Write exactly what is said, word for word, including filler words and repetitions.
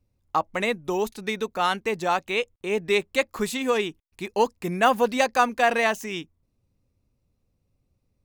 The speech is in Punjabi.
ਆਪਣੇ ਦੋਸਤ ਦੀ ਦੁਕਾਨ 'ਤੇ ਜਾ ਕੇ ਇਹ ਦੇਖ ਕੇ ਖੁਸ਼ੀ ਹੋਈ ਕਿ ਉਹ ਕਿੰਨਾ ਵਧੀਆ ਕੰਮ ਕਰ ਰਿਹਾ ਸੀ।